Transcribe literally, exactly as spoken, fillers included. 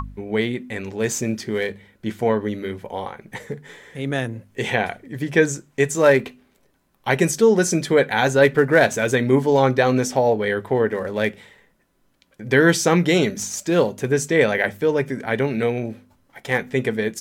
wait and listen to it before we move on. Amen. Yeah, because it's like, I can still listen to it as I progress, as I move along down this hallway or corridor. Like, there are some games still to this day, like, I feel like I don't know, I can't think of it